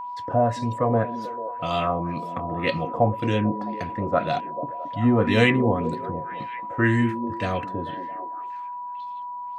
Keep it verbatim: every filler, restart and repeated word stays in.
person from it. Um, I'm going to get more confident and things like that. You are the only one that can prove the doubters